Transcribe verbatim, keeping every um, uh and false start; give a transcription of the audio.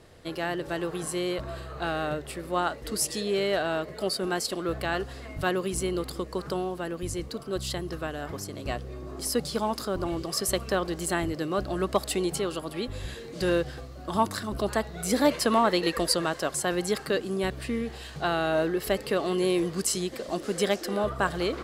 Valoriser, euh, tu vois, tout ce qui est euh, consommation locale, valoriser notre coton, valoriser toute notre chaîne de valeur au Sénégal. Ceux qui rentrent dans, dans ce secteur de design et de mode ont l'opportunité aujourd'hui de rentrer en contact directement avec les consommateurs. Ça veut dire qu'il n'y a plus euh, le fait qu'on ait une boutique, on peut directement parler